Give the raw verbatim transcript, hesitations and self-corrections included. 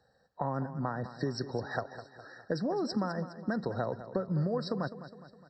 on my physical health, as well as my mental health, but more so my